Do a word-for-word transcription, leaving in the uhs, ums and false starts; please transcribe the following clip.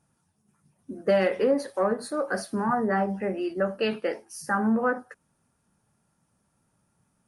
There is also a small library located somewhat